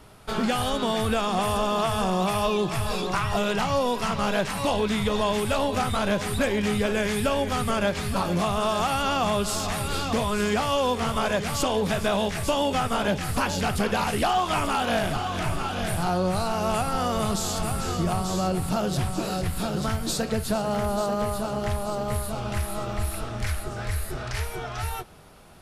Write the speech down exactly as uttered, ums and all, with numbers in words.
يا مولاي أعلى قمر قولي قول قمر ليلي ليل قمر نواز دنیا قمر صاحب حب و قمر حضرت دریا قمر نواز یا الفضل من سکتا